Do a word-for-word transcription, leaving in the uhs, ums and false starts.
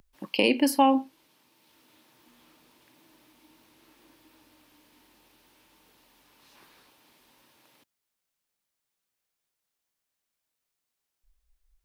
Ok, pessoal?